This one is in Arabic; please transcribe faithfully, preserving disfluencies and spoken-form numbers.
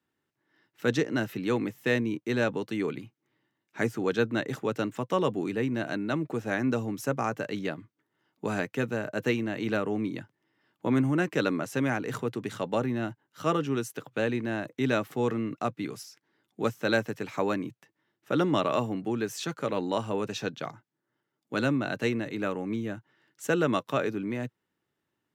فجئنا في اليوم الثاني إلى بوطيولي، حيث وجدنا إخوة فطلبوا إلينا أن نمكث عندهم سبعة أيام، وهكذا أتينا إلى رومية. ومن هناك لما سمع الإخوة بخبرنا خرجوا لاستقبالنا إلى فورن أبيوس والثلاثة الحوانيت، فلما رآهم بولس شكر الله وتشجع. ولما أتينا إلى رومية سلم قائد المئة